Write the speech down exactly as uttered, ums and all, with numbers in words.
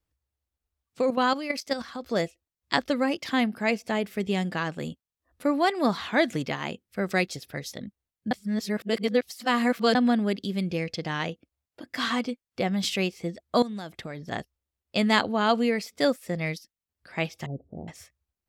For while we are still helpless, at the right time Christ died for the ungodly. For one will hardly die for a righteous person. Someone would even dare to die. But God demonstrates his own love towards us, in that while we are still sinners, Christ died for us.